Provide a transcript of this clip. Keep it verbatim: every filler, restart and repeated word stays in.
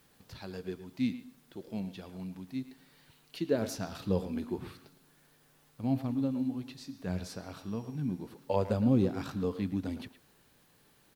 طلبه بودید، تو قوم جوان بودید، کی درس اخلاق میگفت؟ امام فرمودن اون موقع کسی درس اخلاق نمیگفت، آدمای اخلاقی بودن که